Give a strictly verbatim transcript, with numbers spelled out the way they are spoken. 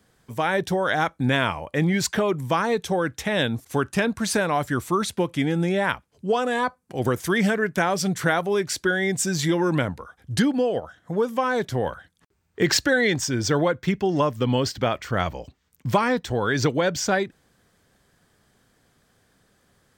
Viator app now and use code Viator ten for ten percent off your first booking in the app. One app, over three hundred thousand travel experiences you'll remember. Do more with Viator. Experiences are what people love the most about travel. Viator is a website